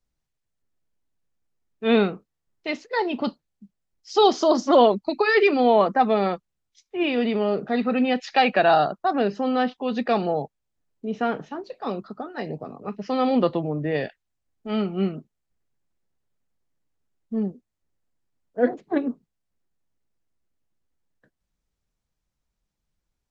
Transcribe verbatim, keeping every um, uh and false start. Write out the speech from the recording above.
うん。で、さらにこ、そうそうそう、ここよりも多分、シティよりもカリフォルニア近いから、多分そんな飛行時間もに、さん、さんじかんかかんないのかな、なんかそんなもんだと思うんで。うんうん。うん。